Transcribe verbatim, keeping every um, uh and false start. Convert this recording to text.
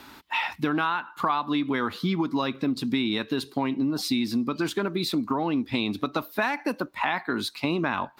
they're not probably where he would like them to be at this point in the season, but there's going to be some growing pains. But the fact that the Packers came out